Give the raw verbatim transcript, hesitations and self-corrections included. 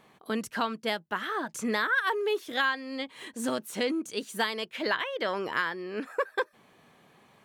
Und kommt der Bart nah an mich ran, so zünd ich seine Kleidung an.